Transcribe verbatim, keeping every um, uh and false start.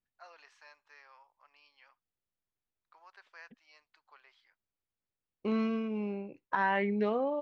adolescente o, o niño, ¿cómo te fue a ti en tu colegio? Mm, ay, no.